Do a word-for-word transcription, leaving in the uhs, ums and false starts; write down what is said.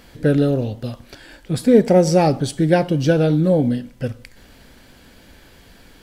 per l'Europa. Lo stile Transalp è spiegato già dal nome, per